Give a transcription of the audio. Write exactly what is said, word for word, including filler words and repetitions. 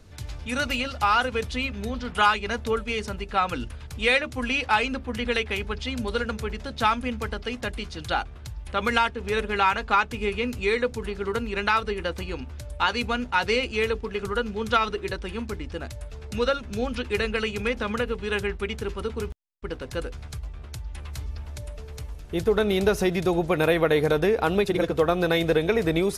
இறுதியில் ஆறு வெற்றி மூன்று டிரா என தோல்வியை சந்திக்காமல் ஏழு புள்ளி ஐந்து புள்ளிகளை கைப்பற்றி முதலிடம் பிடித்து சாம்பியன் பட்டத்தை தட்டிச் சென்றார். தமிழ்நாட்டு வீரர்களான கார்த்திகேயன் ஏழு புள்ளிகளுடன் இரண்டாவது இடத்தையும், அதிபன் அதே ஏழு புள்ளிகளுடன் மூன்றாவது இடத்தையும் பிடித்தனர். முதல் மூன்று இடங்களையுமே தமிழக வீரர்கள் பிடித்திருப்பது குறிப்பிடத்தக்கது. இத்துடன் இந்த செய்தி தொகுப்பு நிறைவடைகிறது. அண்மை செய்திகளுக்கு தொடர்ந்து இணைந்திருங்கள். இது நியூஸ்